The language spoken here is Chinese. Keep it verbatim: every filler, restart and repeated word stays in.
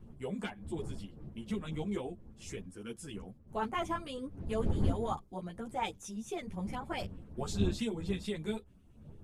勇敢做自己，你就能拥有选择的自由。广大乡民，有你有我，我们都在极限同乡会。我是谢文宪宪哥。